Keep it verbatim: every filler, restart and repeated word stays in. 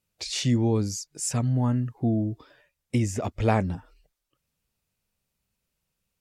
she was someone who is a planner.